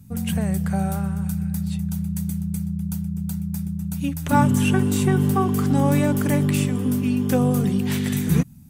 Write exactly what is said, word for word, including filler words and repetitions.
Czekać i patrzeć się w okno jak Reksiu i Doli.